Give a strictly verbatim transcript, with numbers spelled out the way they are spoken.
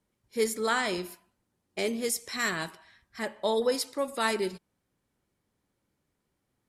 His life and his path had always provided